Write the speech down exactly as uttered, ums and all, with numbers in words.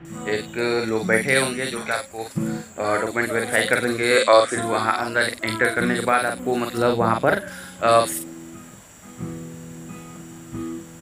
एक लोग बैठे होंगे जो कि आपको डॉक्यूमेंट वेरीफाई कर देंगे और फिर वहाँ अंदर एंटर करने के बाद आपको मतलब वहाँ पर